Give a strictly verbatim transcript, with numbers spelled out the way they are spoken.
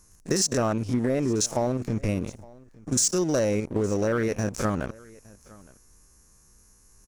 This done, he ran to his fallen companion, who still lay where the lariat had thrown him.